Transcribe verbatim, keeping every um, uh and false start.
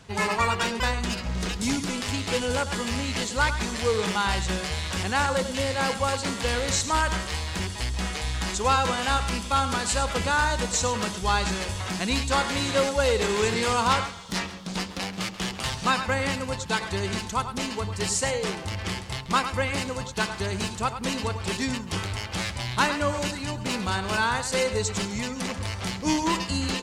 Walla walla bang bang. You've been keeping love from me just like you were a miser. And I'll admit I wasn't very smart. So I went out and found myself a guy that's so much wiser. And he taught me the way to win your heart. My friend the witch doctor, he taught me what to say. My friend the witch doctor, he taught me what to do. I know that you'll be mine when I say this to you. Ooh, ee.